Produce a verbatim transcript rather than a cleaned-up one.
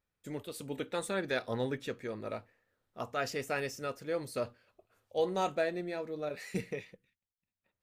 Yumurtası bulduktan sonra bir de analık yapıyor onlara. Hatta şey sahnesini hatırlıyor musun? Onlar benim yavrular.